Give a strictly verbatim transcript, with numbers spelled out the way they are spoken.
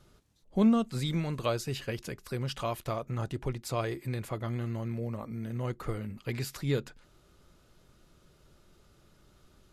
hundertsiebenunddreißig rechtsextreme Straftaten hat die Polizei in den vergangenen neun Monaten in Neukölln registriert.